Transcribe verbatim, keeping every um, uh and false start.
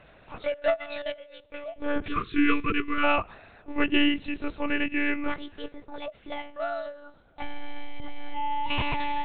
Bien sûr, venez voir. Vous voyez ici, ce sont les légumes. Par ici, ce sont les fleurs.